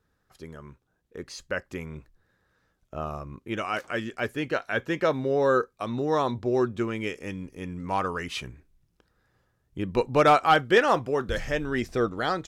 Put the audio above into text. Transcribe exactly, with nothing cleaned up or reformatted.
I'm expecting, um, you know, I, I, I think, I think I'm more, I'm more on board doing it in, in moderation. Yeah, but, but I, I've been on board the Henry third round